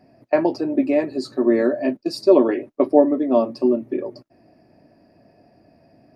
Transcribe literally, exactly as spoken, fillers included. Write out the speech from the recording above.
Hamilton began his career at Distillery before moving on to Linfield.